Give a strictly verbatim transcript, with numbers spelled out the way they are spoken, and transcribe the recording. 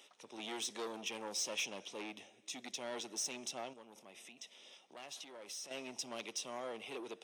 A couple of years ago in general session, I played two guitars at the same time, one with my feet. Last year, I sang into my guitar and hit it with a